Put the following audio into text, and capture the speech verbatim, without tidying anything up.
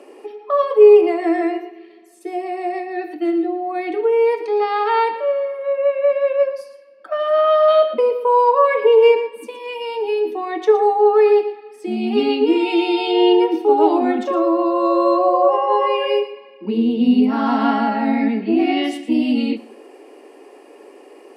All the earth serve the Lord with gladness. Come before him singing for joy, singing for joy. We are his people.